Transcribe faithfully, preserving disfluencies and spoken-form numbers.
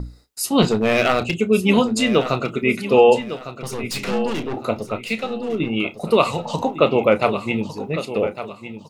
そうですよね。あの、結局日本人の感覚でいくと、その時間通り動くかとか、計画通りにことが運ぶかどうかで多分見るんですよね、きっと。